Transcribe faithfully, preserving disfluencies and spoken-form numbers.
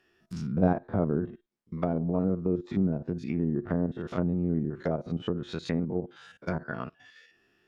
that covered by one of those two methods. Either your parents are funding you or you've got some sort of sustainable background.